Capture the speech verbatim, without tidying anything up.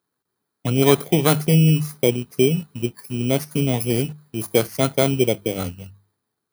On y retrouve vingt et une municipalités, depuis Maskinongé jusqu'à Sainte-Anne-de-la-Pérade.